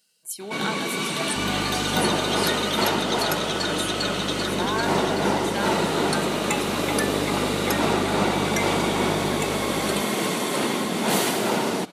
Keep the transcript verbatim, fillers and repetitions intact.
an, also zum Beispiel